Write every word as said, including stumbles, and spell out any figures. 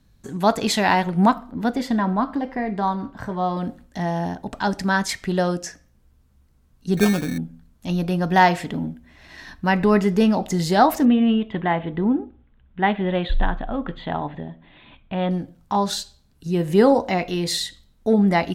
Wat is er eigenlijk mak- wat is er nou makkelijker dan gewoon uh, op automatische piloot je dingen doen en je dingen blijven doen. Maar door de dingen op dezelfde manier te blijven doen, blijven de resultaten ook hetzelfde. En als je wil er is om daar